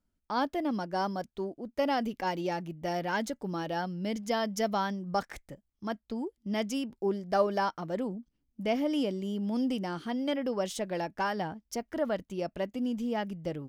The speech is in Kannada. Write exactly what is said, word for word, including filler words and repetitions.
ಆತನ ಮಗ ಮತ್ತು ಉತ್ತರಾಧಿಕಾರಿಯಾಗಿದ್ದ ರಾಜಕುಮಾರ ಮಿರ್ಜಾ ಜವಾನ್ ಬಖ್ತ್ ಮತ್ತು ನಜೀಬ್-ಉಲ್-ದೌಲಾ ಅವರು ದೆಹಲಿಯಲ್ಲಿ ಮುಂದಿನ ಹನ್ನೆರಡು ವರ್ಷಗಳ ಕಾಲ ಚಕ್ರವರ್ತಿಯ ಪ್ರತಿನಿಧಿಯಾಗಿದ್ದರು.